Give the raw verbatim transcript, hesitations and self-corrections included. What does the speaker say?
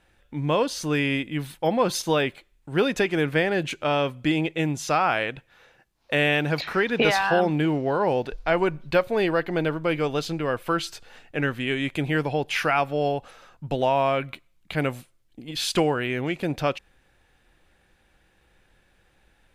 mostly you've almost like really taken advantage of being inside and have created this yeah. whole new world. I would definitely recommend everybody go listen to our first interview. You can hear the whole travel blog kind of story, and we can touch